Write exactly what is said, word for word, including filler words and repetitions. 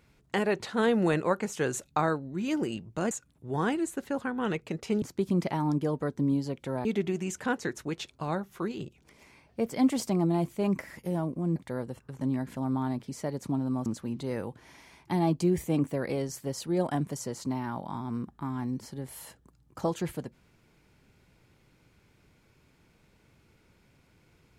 At a time when orchestras are really buzz, why does the Philharmonic continue speaking to Alan Gilbert, the music director, to do these concerts, which are free? It's interesting. I mean, I think, you know, one director of the, of the New York Philharmonic, he said it's one of the most things we do. And I do think there is this real emphasis now um, on sort of culture for the